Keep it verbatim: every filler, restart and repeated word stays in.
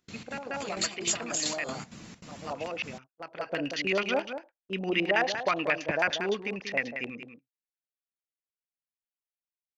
la Manuela, la boja, la pretensiosa, i moriràs quan gastaràs l'últim cèntim.